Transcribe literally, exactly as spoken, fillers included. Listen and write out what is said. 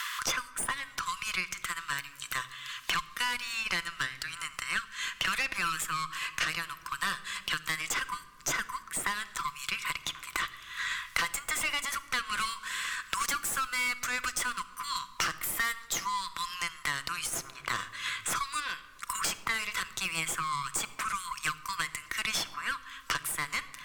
차곡 쌓은 더미를 뜻하는 말입니다. 벽가리라는 말도 있는데요. 벼를 베어서 가려놓거나 볕단을 차곡차곡 쌓은 더미를 가리킵니다. 같은 뜻을 가진 속담으로 노적섬에 불 붙여놓고 박산 주워 먹는다도 있습니다. 섬은 곡식 따위를 담기 위해서 지프로 엮어 만든 그릇이고요. 박산은